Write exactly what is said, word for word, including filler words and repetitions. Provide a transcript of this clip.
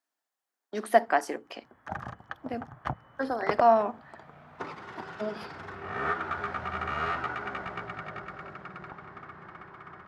육 세까지 이렇게. 근데 그래서 애가 어